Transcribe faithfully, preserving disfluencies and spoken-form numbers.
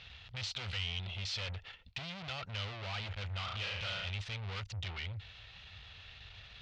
"Mister Vane," he said, "do you not know why you have not yet done anything worth doing?"